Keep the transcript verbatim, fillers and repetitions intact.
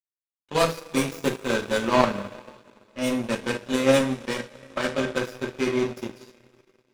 Towards Winchester, the Lawn, and the Bethlehem Bible Presbyterian Church.